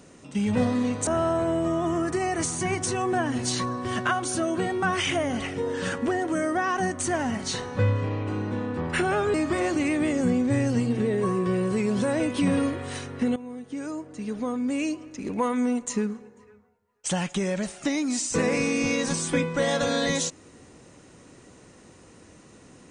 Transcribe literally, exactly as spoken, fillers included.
Do you want me to? Oh, did I say too much? I'm so in my head when we're out of touch. I really, really, really, really, really, really like you, and I want you. Do you want me? Do you want me to? It's like everything you say is a sweet revelation.